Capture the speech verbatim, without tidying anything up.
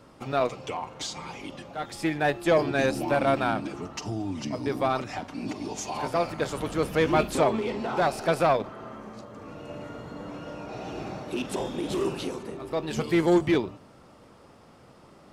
как сильная темная сторона. Оби-Ван сказал тебе, что случилось с твоим отцом? Да, сказал. Он сказал мне, что ты его убил.